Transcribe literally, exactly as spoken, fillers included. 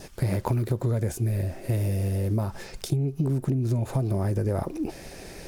えー、この曲がですね、えー、まあキングクリムゾンファンの間では